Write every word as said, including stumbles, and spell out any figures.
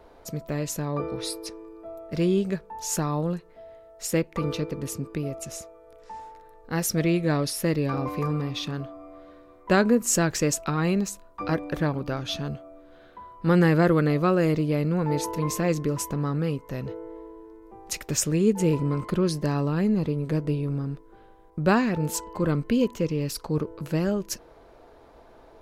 desmitais augusts. Rīga, saule, septiņi četrdesmit pieci. Esmu Rīgā uz seriālu filmēšanu. Tagad sāksies ainas ar raudāšanu. Manai varonei Valērijai nomirst viņas aizbilstamā meitene. Cik tas līdzīgi man krustdēla Ainariņa gadījumam. Bērns, kuram pieķeries, kuru velc